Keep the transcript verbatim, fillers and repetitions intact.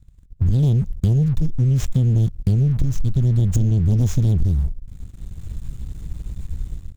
বলেন, অনূর্ধ্ব উনিশ কিংবা অনূর্ধ্ব সতেরোদের জন্য বিদেশিরা ভিড়।